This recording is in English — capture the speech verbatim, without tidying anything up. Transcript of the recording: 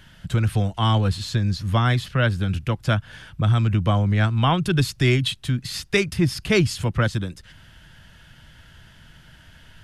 twenty-four hours since Vice President Doctor Mahamudu Bawumia mounted the stage to state his case for president.